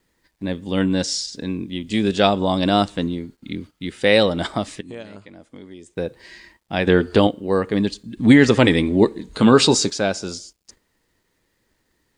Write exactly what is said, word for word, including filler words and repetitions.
And I've learned this, and you do the job long enough and you, you, you fail enough and yeah. you make enough movies that either don't work. I mean, there's, weird's a funny thing. Commercial success is